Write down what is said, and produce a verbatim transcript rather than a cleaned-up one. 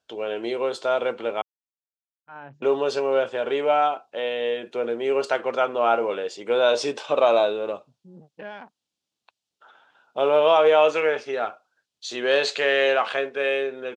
Tu enemigo está replegado. Ah, sí. El humo se mueve hacia arriba, eh, tu enemigo está cortando árboles y cosas así todas raras, bro. Yeah. O luego había otro que decía, si ves que la gente en el